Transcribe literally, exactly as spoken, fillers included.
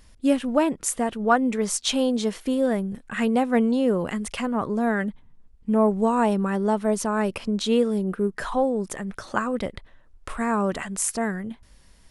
Yet whence that wondrous change of feeling I never knew and cannot learn, nor why my lover's eye congealing grew cold and clouded, proud and stern.